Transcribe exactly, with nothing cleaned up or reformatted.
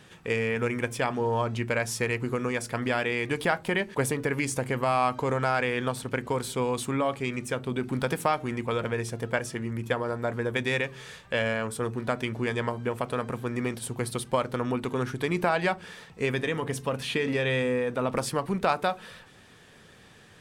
e lo ringraziamo oggi per essere qui con noi a scambiare due chiacchiere. Questa intervista che va a coronare il nostro percorso sull'hockey è iniziato due puntate fa, quindi qualora ve le siate perse vi invitiamo ad andarvele a vedere. Eh, sono puntate in cui andiamo, abbiamo fatto un approfondimento su questo sport non molto conosciuto in Italia e vedremo che sport scegliere dalla prossima puntata.